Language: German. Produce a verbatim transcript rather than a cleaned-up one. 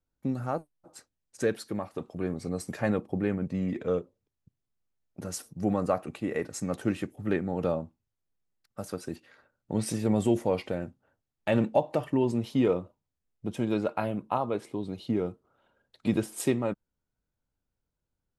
hat, selbstgemachte Probleme sind. Das sind keine Probleme, die, äh, das, wo man sagt, okay, ey, das sind natürliche Probleme oder was weiß ich. Man muss sich das mal so vorstellen. Einem Obdachlosen hier, beziehungsweise einem Arbeitslosen hier, geht es zehnmal